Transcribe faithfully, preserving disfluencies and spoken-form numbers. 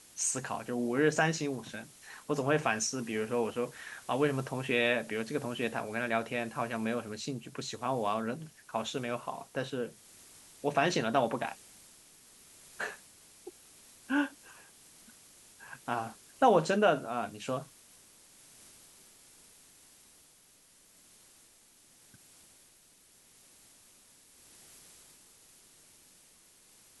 思考，就吾日三省吾身，我总会反思，比如说我说啊，为什么同学，比如这个同学他我跟他聊天，他好像没有什么兴趣，不喜欢我啊，人考试没有好，但是我反省了，但我不改啊。那我真的啊，你说